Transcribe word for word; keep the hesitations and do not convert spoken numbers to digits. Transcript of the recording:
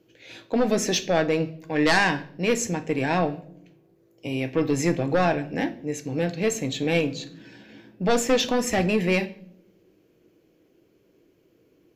Como vocês podem olhar nesse material, é, produzido agora, né, nesse momento, recentemente, vocês conseguem ver